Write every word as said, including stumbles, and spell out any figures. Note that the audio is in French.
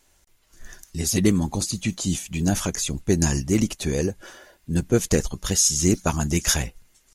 Les éléments constitutifs d'une infraction pénale délictuelle ne peuvent être précisés par un décret.